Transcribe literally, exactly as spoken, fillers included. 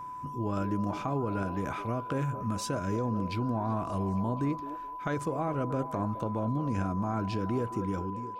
ولمحاولة لإحراقه مساء يوم الجمعة الماضي، حيث أعربت عن تضامنها مع الجالية اليهودية.